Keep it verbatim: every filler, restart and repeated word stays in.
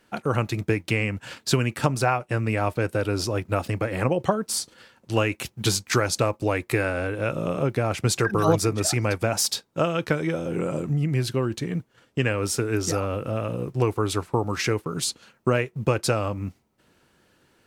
or hunting big game. So when he comes out in the outfit that is like nothing but animal parts, like just dressed up like, uh, uh gosh, Mister Burns in the See My Vest uh, uh, musical routine, you know, is, is yeah. uh, uh, loafers or former chauffeurs, right? But um,